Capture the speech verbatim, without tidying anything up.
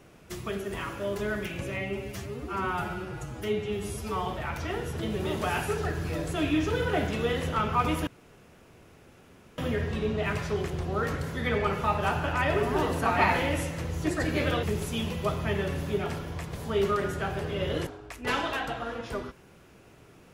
Quince and Apple, they're amazing. Um, they do small batches in the Midwest. So usually what I do is, um, obviously when you're eating the actual gourd, you're going to want to pop it up, but I always put it sideways okay. just Super to give it a look and see what kind of, you know, flavor and stuff it is. Now we'll add the artichoke.